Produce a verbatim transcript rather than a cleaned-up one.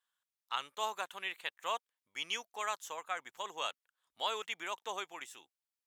আন্তঃগাঁথনিৰ ক্ষেত্ৰত বিনিয়োগ কৰাত চৰকাৰ বিফল হোৱাত মই অতি বিৰক্ত হৈ পৰিছোঁ।